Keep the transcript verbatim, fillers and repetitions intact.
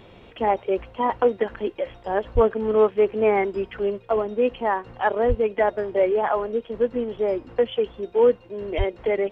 کاتێک تا ئەو دقەی ئێستاش وەک مرۆڤێک نەیاندی توین ئەوەندەی کە ڕێزێک دابنرە یا ئەوەندەی کە ببینژێ بەشێکی بۆ